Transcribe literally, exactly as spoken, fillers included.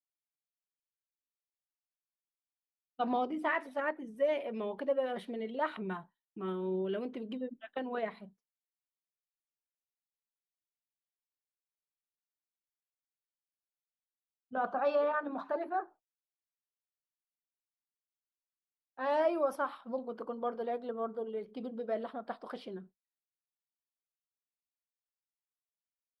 طب ما هو دي ساعات وساعات ازاي؟ ما هو كده بقى مش من اللحمة، ما هو لو انت بتجيبي من مكان واحد. القطعية يعني مختلفة. ايوه صح، ممكن تكون برضو العجل برضو الكبير بيبقى اللحمة بتاعته خشنة.